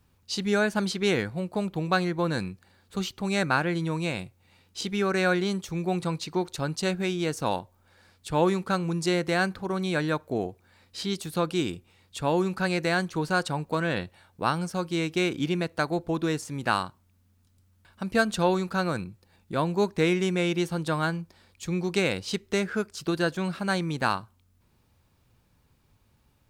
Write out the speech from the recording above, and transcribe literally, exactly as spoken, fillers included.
십이월 삼십일 홍콩 동방일보는 소식통의 말을 인용해 십이월에 열린 중공 정치국 전체 회의에서 저우융캉 문제에 대한 토론이 열렸고 시 주석이 저우융캉에 대한 조사 정권을 왕석이에게 일임했다고 보도했습니다. 한편 저우융캉은 영국 데일리 메일이 선정한 중국의 십 대 흑 지도자 중 하나입니다.